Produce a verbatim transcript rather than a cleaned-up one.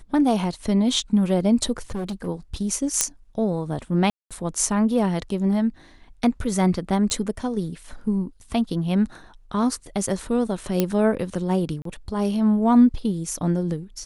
When they had finished, Nureddin took thirty gold pieces, all that remained of what Sangia had given him, and presented them to the Caliph, who, thanking him, asked as a further favour if the lady would play him one piece on the lute.